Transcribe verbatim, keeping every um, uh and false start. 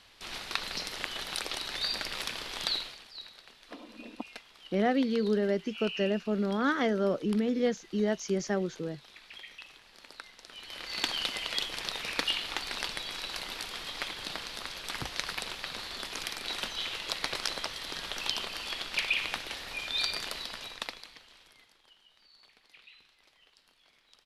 Erabili gure betiko telefonoa edo emailez idatzi ezaguzue.